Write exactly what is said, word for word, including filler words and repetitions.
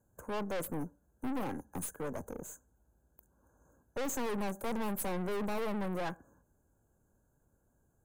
Hordozni? Igen, ez küldetés. Ősanyag nagy kedvencem Wade elmondja,